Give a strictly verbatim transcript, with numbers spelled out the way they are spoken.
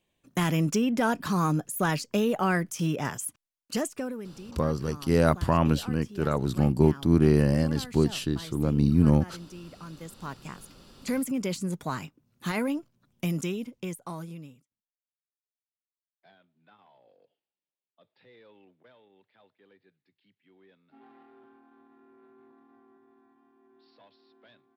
at Indeed.com slash A-R-T-S. Just go to Indeed. I was like, yeah, I promised Mick that I was going to go through there and it's butt shit, so let me, you know. Indeed on this podcast. Terms and conditions apply. Hiring? Indeed is all you need. And now, a tale well calculated to keep you in suspense.